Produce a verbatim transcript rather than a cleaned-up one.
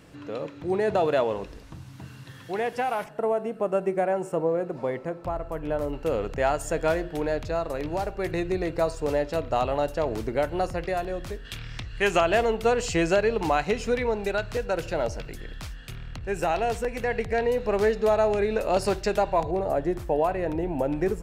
तर पुणे दौऱ्यावर होते. पुण्याच्या राष्ट्रवादी पदाधिकाऱ्यांसमवेत बैठक पार पडल्यानंतर ते आज सकाळी पुण्याच्या रविवार पेठेतील एका सोन्याच्या दालनाच्या उद्घाटनासाठी आले होते. हे झाल्यानंतर शेजारील माहेश्वरी मंदिरात ते दर्शनासाठी गेले. ते झालं असं की त्या ठिकाणी प्रवेशद्वारावरील अस्वच्छता पाहून अजित पवार यांनी मंदिर